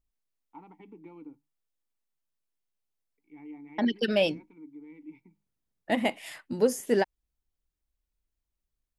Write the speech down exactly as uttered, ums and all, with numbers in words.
انا بحب الجو ده. يعني يعني هي انا دي كمان. الذكريات اللي بتجيبها لي. بص،